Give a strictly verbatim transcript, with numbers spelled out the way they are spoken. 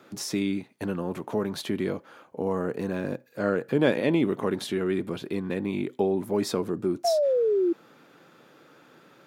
see in an old recording studio or in a or in a, any recording studio really, but in any old voiceover booths.